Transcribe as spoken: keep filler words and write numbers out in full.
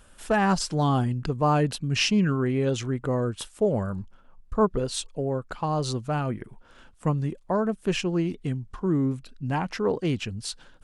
Fast line divides machinery as regards form, purpose, or cause of value from the artificially improved natural agents